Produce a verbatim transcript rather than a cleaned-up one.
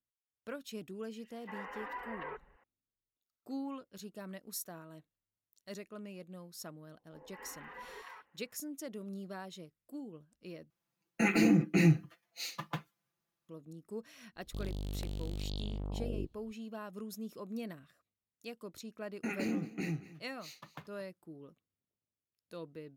Proč je důležité být cool? Cool říkám neustále, řekl mi jednou Samuel L. Jackson. Jackson se domnívá, že cool je slovníku, ačkoliv připouští, že jej používá v různých obměnách. Jako příklady uvedl, jo, to je cool. To by